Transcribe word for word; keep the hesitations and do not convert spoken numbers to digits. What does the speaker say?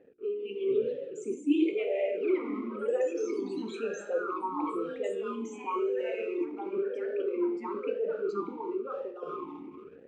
E, sì, sì, è un bravissimo musicista, diciamo, un pianista, è un produttore, anche compositore, lui ha collaborato